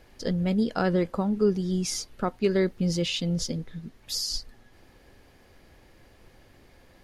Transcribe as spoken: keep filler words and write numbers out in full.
and many other Congolese popular musicians and groups.